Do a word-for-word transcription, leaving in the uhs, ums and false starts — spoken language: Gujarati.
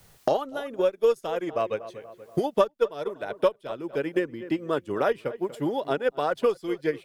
ઓનલાઈન વર્ગો સારી બાબત છે. હું ફક્ત મારું લેપટોપ ચાલુ કરીને મીટિંગમાં જોડાઈ શકું છું અને પાછો સૂઈ જઈ શકું.